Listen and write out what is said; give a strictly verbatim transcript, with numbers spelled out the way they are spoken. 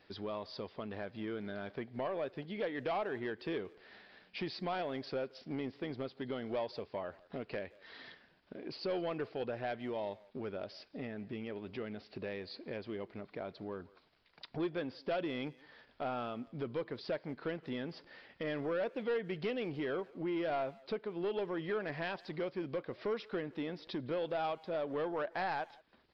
as well. So fun to have you. And then I think, Marla, I think you got your daughter here too. She's smiling, so that means things must be going well so far. Okay. It's so wonderful to have you all with us and being able to join us today as, as we open up God's Word. We've been studying um, the book of Second Corinthians, and we're at the very beginning here. We uh, took a little over a year and a half to go through the book of First Corinthians to build out uh, where we're at